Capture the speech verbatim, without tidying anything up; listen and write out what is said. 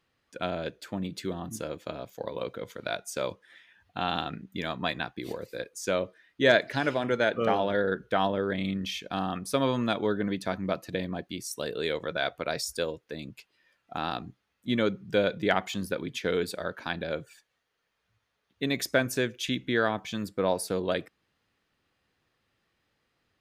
uh, twenty-two ounce of uh, Four Loko for that. So, um, you know, it might not be worth it. So yeah, kind of under that dollar dollar range. Um, some of them that we're going to be talking about today might be slightly over that, but I still think, um, you know, the the options that we chose are kind of inexpensive, cheap beer options, but also like